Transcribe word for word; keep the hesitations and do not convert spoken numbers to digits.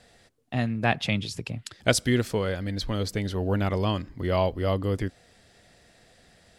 And that changes the game. That's beautiful. I mean, it's one of those things where we're not alone. We all we all go through